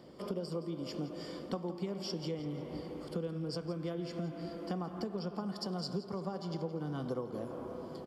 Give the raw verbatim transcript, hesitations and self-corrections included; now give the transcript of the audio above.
które zrobiliśmy. To był pierwszy dzień, w którym zagłębialiśmy temat tego, że Pan chce nas wyprowadzić w ogóle na drogę.